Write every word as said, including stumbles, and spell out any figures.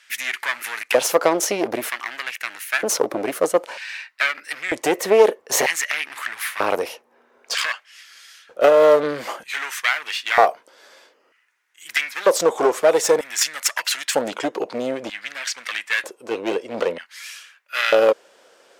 Die er kwam voor de kerstvakantie, een brief van Anderlecht aan de fans, op een brief was dat. Um, nu dit weer, zijn ze eigenlijk nog geloofwaardig? Um, geloofwaardig, ja. Ah. Ik denk wel dat ze nog geloofwaardig zijn in de zin dat ze absoluut van die club opnieuw die winnaarsmentaliteit er willen inbrengen. Uh,